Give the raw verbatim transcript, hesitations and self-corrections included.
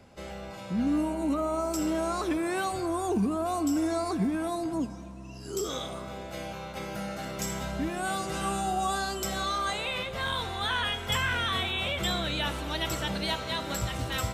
Semuanya bisa teriaknya buat kasih